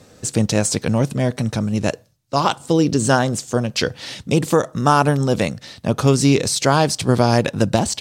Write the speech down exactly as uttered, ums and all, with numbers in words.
is fantastic. A North American company that thoughtfully designs furniture made for modern living. Now, Cozy strives to provide the best